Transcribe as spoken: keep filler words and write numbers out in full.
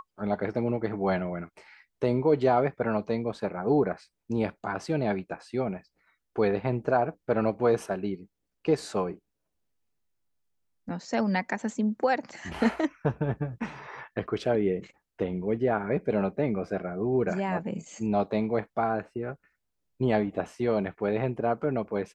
En la casa tengo uno que es bueno, bueno. Tengo llaves, pero no tengo cerraduras, ni espacio, ni habitaciones. Puedes entrar, pero no puedes salir. ¿Qué soy? No sé, una casa sin puerta. Escucha bien. Tengo llaves, pero no tengo cerraduras. No, Llaves. no tengo espacio, ni habitaciones. Puedes entrar, pero no puedes